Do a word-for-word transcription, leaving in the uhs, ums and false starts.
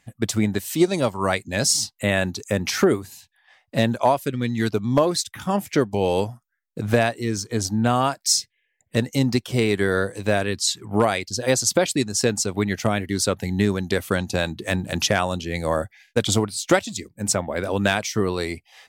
between the feeling of rightness and and truth. And often when you're the most comfortable, that is is not an indicator that it's right. I guess especially in the sense of when you're trying to do something new and different and and and challenging, or that just sort of stretches you in some way, that will naturally